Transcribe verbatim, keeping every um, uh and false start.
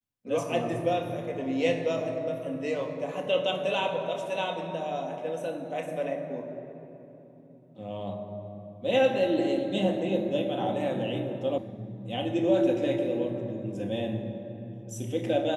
ناس وقدم بقى في اكاديميات بقى، وقدم بقى في انديه وبتاع، حتى لو بتعرف تلعب ما بتعرفش تلعب انت هتلاقي مثلا انت عايز تبقى لعيب كوره. اه، ما هي ال- المهن ديت دايما عليها العيب والطرف. يعني دلوقتي هتلاقي كده برضه من زمان. بس الفكره بقى